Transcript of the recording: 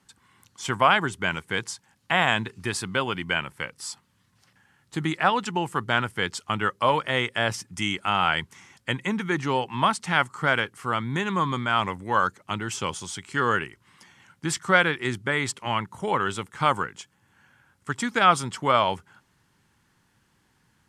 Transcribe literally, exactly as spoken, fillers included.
survivor's benefits, and disability benefits. To be eligible for benefits under O A S D I, an individual must have credit for a minimum amount of work under Social Security. This credit is based on quarters of coverage. For two thousand twelve,